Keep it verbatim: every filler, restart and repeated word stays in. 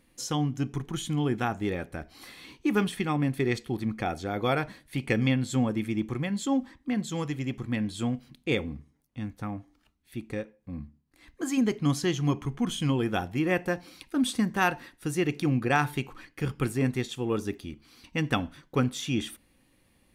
são de proporcionalidade direta. E vamos finalmente ver este último caso. Já agora fica menos um a dividir por menos um, menos um a dividir por menos um é um. Então fica um. Mas ainda que não seja uma proporcionalidade direta, vamos tentar fazer aqui um gráfico que represente estes valores aqui. Então, quando x